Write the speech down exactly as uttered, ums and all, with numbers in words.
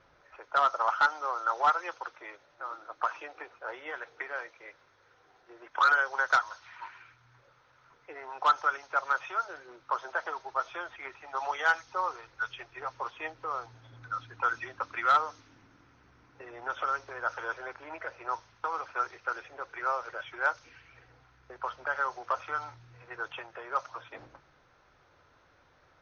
se estaba trabajando en la guardia porque estaban los pacientes ahí a la espera de que de disponer de alguna cama. En cuanto a la internación, el porcentaje de ocupación sigue siendo muy alto, del ochenta y dos por ciento en los establecimientos privados, eh, no solamente de la Federación de Clínicas, sino todos los establecimientos privados de la ciudad. El porcentaje de ocupación es del ochenta y dos por ciento.